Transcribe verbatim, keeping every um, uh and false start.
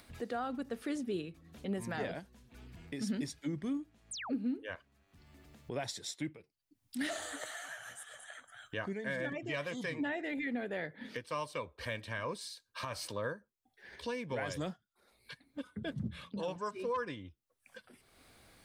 The dog with the frisbee in his mouth. Yeah. Is, mm-hmm. is Ubu? Mm-hmm. Yeah. Well, that's just stupid. Yeah. And neither, the other thing. Neither here nor there. It's also Penthouse, Hustler, Playboy. Razna. Over forty.